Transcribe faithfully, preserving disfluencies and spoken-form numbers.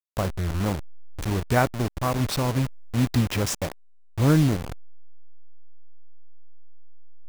By being known to adaptable problem solving, we do just that. Learn more